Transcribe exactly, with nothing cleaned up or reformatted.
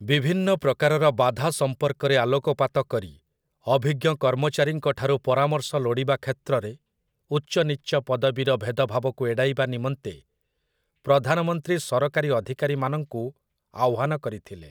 ବିଭିନ୍ନ ପ୍ରକାରର ବାଧା ସମ୍ପର୍କରେ ଆଲୋକପାତ କରି ଅଭିଜ୍ଞ କର୍ମଚାରୀଙ୍କଠାରୁ ପରାମର୍ଶ ଲୋଡ଼ିବା କ୍ଷେତ୍ରରେ ଉଚ୍ଚନୀଚ ପଦବୀର ଭେଦଭାବକୁ ଏଡ଼ାଇବା ନିମନ୍ତେ ପ୍ରଧାନମନ୍ତ୍ରୀ ସରକାରୀ ଅଧିକାରୀମାନଙ୍କୁ ଆହ୍ୱାନ କରିଥିଲେ ।